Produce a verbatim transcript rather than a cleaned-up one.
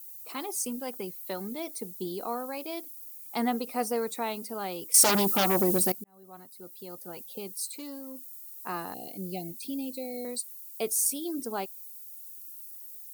kind of seemed like they filmed it to be R-rated. And then because they were trying to, like, Sony probably was like, no, we want it to appeal to, like, kids too, uh, and young teenagers. It seemed like